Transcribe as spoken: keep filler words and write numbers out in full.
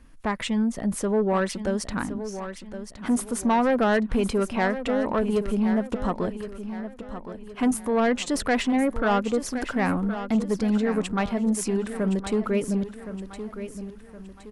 factions, and civil wars of those times. Hence the small regard paid to a character or the opinion of the public. Hence the large discretionary prerogatives of the crown, and the danger which might have ensued from the too great limit.